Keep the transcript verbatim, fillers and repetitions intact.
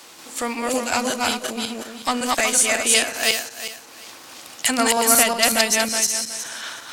from all the other people on the face of the earth. And the Lord said, "Moses,